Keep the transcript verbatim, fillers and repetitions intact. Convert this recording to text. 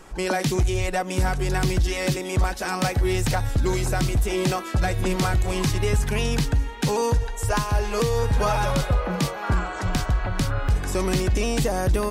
Me like to hear that me happy and me jail me match on like Rizka, Luis and me Tino, like me McQueen, she dey scream, oh, salute, wow. So many things I do.